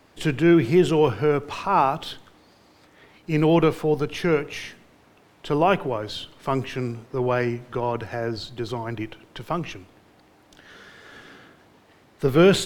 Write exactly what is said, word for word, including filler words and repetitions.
to do his or her part in order for the church to likewise function the way God has designed it to function. The verse